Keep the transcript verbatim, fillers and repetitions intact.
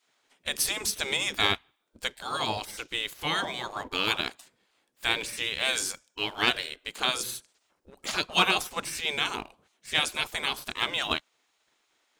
It seems to me that the girl should be far more robotic than she is already, because what else would she know? She has nothing else to emulate.